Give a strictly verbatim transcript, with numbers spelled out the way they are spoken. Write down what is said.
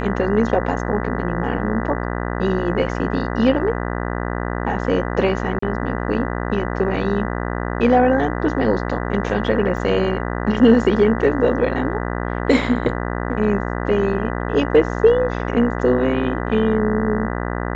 Entonces mis papás como que me animaron un poco y decidí irme. Hace tres años me fui y estuve ahí y la verdad pues me gustó. Entonces regresé los siguientes dos veranos. este y pues sí, estuve en